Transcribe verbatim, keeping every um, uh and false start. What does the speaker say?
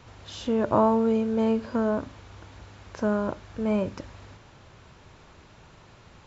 She always makes the maid.